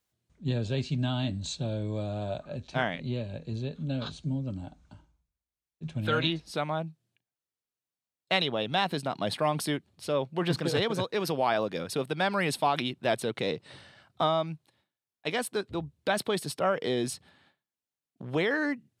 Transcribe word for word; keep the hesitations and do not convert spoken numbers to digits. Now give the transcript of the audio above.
Yeah, it was eighty-nine. So, uh, t- all right. Yeah, is it? No, it's more than that. thirty some odd. Anyway, math is not my strong suit, so we're just going to say it was a, it was a while ago. So if the memory is foggy, that's okay. Um, I guess the, the best place to start is where